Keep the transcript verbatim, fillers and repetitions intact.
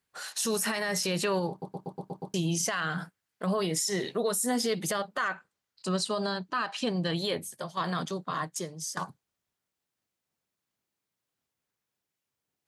蔬菜那些就洗一下，然后也是，如果是那些比较大，怎么说呢，大片的叶子的话，那我就把它剪小。